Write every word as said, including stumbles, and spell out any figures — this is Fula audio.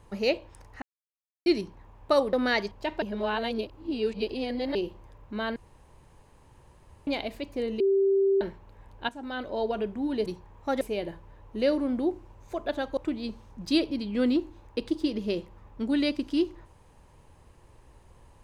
he didi pawdo maaji cappa he wala nye yuje ene man nya e feccere asaman o wada duule hojo seeda lewru ndu fuddata ko tuji jeedidi joni e kikiidi he ngule kiki